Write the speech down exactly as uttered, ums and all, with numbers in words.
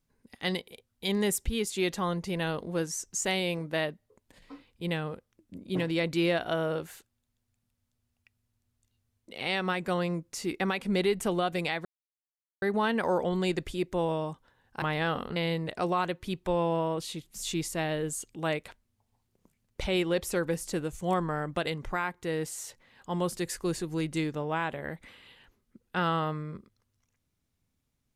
And in this piece, Jia Tolentino was saying that, you know, you know, the idea of, am I going to, am I committed to loving everyone or only the people on my own? And a lot of people, she she says, like, pay lip service to the former, but in practice, almost exclusively do the latter. Um,